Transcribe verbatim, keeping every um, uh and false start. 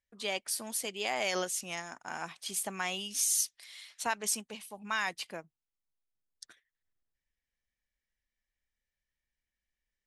Jackson seria ela, assim, a, a artista mais, sabe, assim, performática.